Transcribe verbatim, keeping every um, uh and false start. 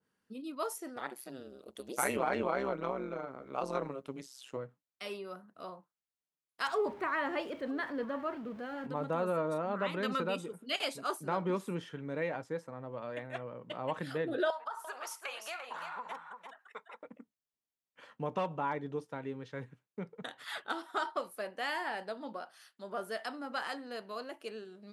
ميني باص اللي عارف الأوتوبيس؟ أيوه، أيوه، أيوه، اللي هو ال الأصغر من الأوتوبيس شوية. أيوه، آه. آه، وبتاع هيئة النقل ده برضه ده ده ما ما ده ده تهزرش آه، ده معاه، ده برنس ما ده ب بيشوفناش ده ما أصلًا. بيبصش في المراية أساسًا، أنا بقى يعني أنا بابقى واخد بالي. ولو بَص مش هيجيبنا. مطب عادي دوست عليه مش هي آه، فده ده ما ب ما باهز أمّا بقى ال باقول لك ال